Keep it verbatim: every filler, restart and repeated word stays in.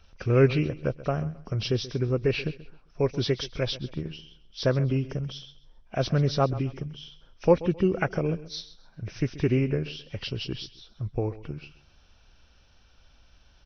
Clergy at that time consisted of a bishop, forty-six presbyters, seven deacons, as many subdeacons, forty-two acolytes, and fifty readers, exorcists, and porters.